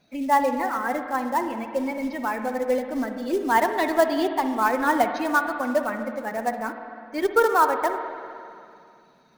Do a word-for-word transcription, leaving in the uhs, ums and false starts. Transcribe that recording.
தெரிந்தால் என்ன, ஆறு காய்ந்தால் எனக்கு என்னவென்று வாழ்பவர்களுக்கு மத்தியில் மரம் நடுவதையே தன் வாழ்நாள் லட்சியமாக கொண்டு வாழ்ந்துட்டு வரவர் தான் திருப்பூர் மாவட்டம்